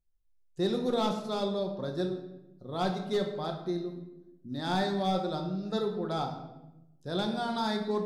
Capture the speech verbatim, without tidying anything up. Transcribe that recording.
తెలుగు రాష్ట్రాల్లో ప్రజలు, రాజకీయ పార్టీలు, న్యాయవాదులందరూ కూడా తెలంగాణ హైకోర్టు